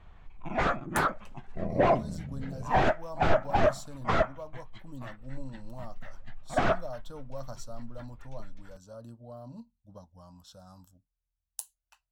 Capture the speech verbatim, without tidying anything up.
Omwezi gwe nazaalibwamu ogwa Museenene guba gwa kkumi na gumu mu mwaka so ng'ate ogwa Kasambula muto wange gwe yazaalibwamu guba gwa musanvu.